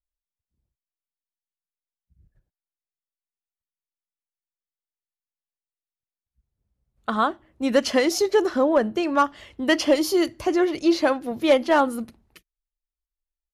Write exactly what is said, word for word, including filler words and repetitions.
啊，你的程序真的很稳定吗？你的程序它就是一成不变这样子